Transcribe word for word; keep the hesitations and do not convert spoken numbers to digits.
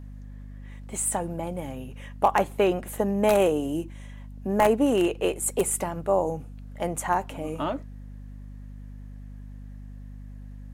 There's so many, but I think for me, maybe it's Istanbul in Turkey. Oh.